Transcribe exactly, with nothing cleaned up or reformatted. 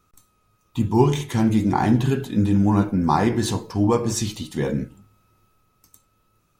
Die Burg kann gegen Eintritt in den Monaten Mai bis Oktober besichtigt werden.